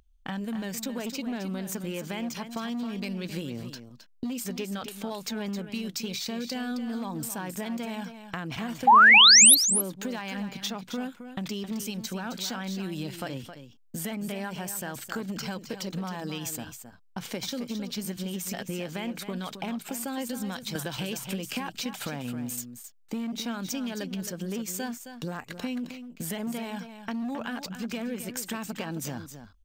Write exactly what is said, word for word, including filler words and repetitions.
And the most awaited moments of the event have finally been revealed. Lisa did not falter in the beauty showdown alongside Zendaya, Anne Hathaway, Miss World Priyanka Chopra, and even seemed to outshine Liu Yifei. Zendaya herself couldn't help but admire Lisa. Official images of Lisa at the event were not emphasized as much as the hastily captured frames. The enchanting elegance of Lisa, Blackpink, Zendaya, and more at Bulgaria's extravaganza.